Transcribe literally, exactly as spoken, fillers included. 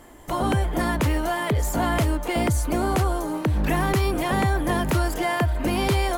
Ой, напевали свою песню, променяю на твой взгляд миллион.